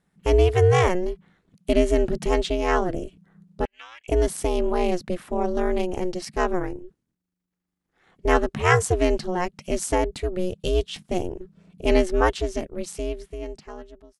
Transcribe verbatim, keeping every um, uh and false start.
And even then, it is in potentiality, but not in the same way as before learning and discovering. Now the passive intellect is said to be each thing, inasmuch as it receives the intelligible